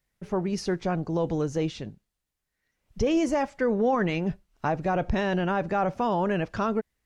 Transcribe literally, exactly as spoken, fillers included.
for research on globalization. Days after warning, I've got a pen and I've got a phone, and if Congress